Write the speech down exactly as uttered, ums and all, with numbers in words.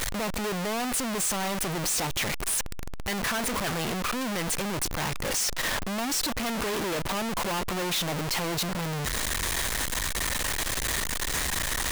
that the advance of the science of obstetrics, and consequently improvements in its practice, must depend greatly upon the cooperation of intelligent women.